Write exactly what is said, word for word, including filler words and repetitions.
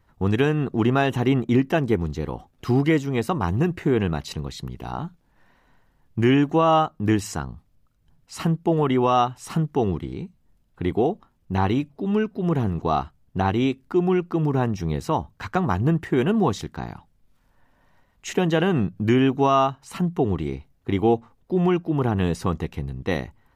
오늘은 우리말 달인 일 단계 문제로 두 개 중에서 맞는 표현을 맞히는 것입니다. 늘과 늘상, 산봉오리와 산봉우리, 그리고 날이 꾸물꾸물한과 날이 끄물끄물한 중에서 각각 맞는 표현은 무엇일까요? 출연자는 늘과 산봉우리, 그리고 꾸물꾸물한을 선택했는데